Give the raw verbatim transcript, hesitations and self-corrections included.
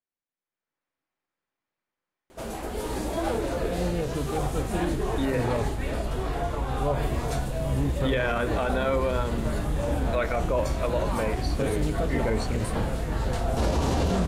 Yeah, yeah, I, I know. Um, like I've got a lot of mates who, who go skiing.